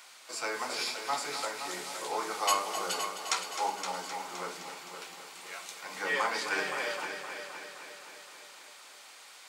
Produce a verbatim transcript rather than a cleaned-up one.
Say a message, a massive thank you for all your hard work organising the wedding and your management.